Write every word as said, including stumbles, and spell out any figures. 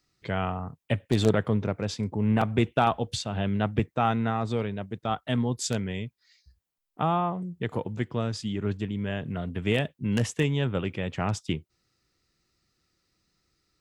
epizoda kontrapressingu nabitá obsahem, nabitá názory, nabitá emocemi a jako obvykle si ji rozdělíme na dvě nestejně veliké části.